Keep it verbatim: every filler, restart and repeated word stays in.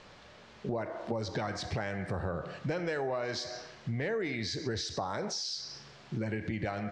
what was God's plan for her. Then there was Mary's response, let it be done